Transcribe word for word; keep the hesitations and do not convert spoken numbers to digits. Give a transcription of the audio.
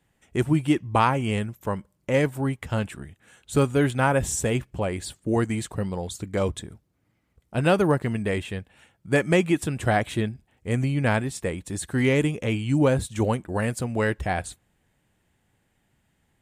if we get buy-in from every country so that there's not a safe place for these criminals to go to. Another recommendation that may get some traction in the United States is creating a U S joint ransomware task force.